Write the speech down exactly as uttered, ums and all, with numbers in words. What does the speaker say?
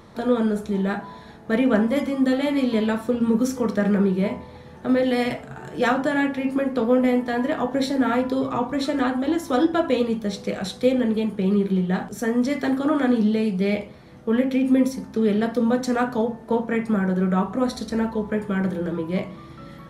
ಅಂತಲೂ ಅನ್ನಿಸ್ಲಿಲ್ಲ. ಬರೀ ಒಂದೇ ದಿನದಲ್ಲೇ ಇಲ್ಲೆಲ್ಲ ಫುಲ್ ಮುಗಿಸ್ಕೊಡ್ತಾರೆ ನಮಗೆ. ಆಮೇಲೆ ಯಾವ ಥರ ಟ್ರೀಟ್ಮೆಂಟ್ ತೊಗೊಂಡೆ ಅಂತ ಅಂದರೆ ಆಪ್ರೇಷನ್ ಆಯಿತು. ಆಪ್ರೇಷನ್ ಆದಮೇಲೆ ಸ್ವಲ್ಪ ಪೇಯ್ನ್ ಇತ್ತಷ್ಟೇ, ಅಷ್ಟೇ ನನಗೇನು ಪೇಯ್ನ್ ಇರಲಿಲ್ಲ. ಸಂಜೆ ತನಕನೂ ನಾನು ಇಲ್ಲೇ ಇದ್ದೆ. ಒಳ್ಳೆ ಟ್ರೀಟ್ಮೆಂಟ್ ಸಿಕ್ತು. ಎಲ್ಲ ತುಂಬ ಚೆನ್ನಾಗಿ ಕೋ ಕೋಪ್ರೇಟ್ ಮಾಡಿದ್ರು. ಡಾಕ್ಟ್ರು ಅಷ್ಟು ಚೆನ್ನಾಗಿ ಕೋಪ್ರೇಟ್ ಮಾಡಿದ್ರು ನಮಗೆ.